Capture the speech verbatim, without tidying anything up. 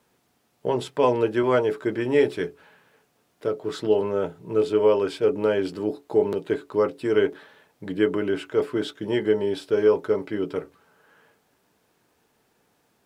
Он спал на диване в кабинете, так условно называлась одна из двух комнат их квартиры, где были шкафы с книгами и стоял компьютер.